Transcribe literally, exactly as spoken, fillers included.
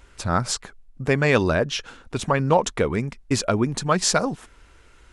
task, they may allege that my not going is owing to myself.